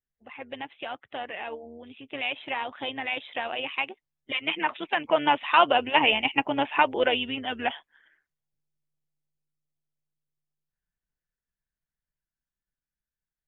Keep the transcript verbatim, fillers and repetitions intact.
وبحب نفسي اكتر، او نسيت العشره او خاينه العشره او اي حاجه، لان احنا خصوصا كنا اصحاب قبلها، يعني احنا كنا اصحاب قريبين قبلها.